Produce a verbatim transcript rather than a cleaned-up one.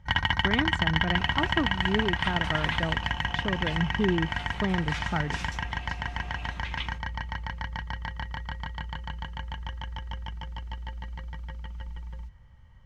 grandson, but I'm also really proud of our adult children who planned this party.